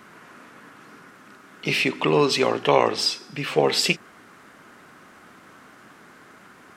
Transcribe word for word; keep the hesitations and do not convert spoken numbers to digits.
If you close your doors before six